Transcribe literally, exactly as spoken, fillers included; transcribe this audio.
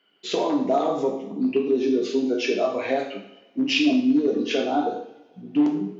só andava em toda a direção que atirava reto, não tinha mira, não tinha nada. Dum,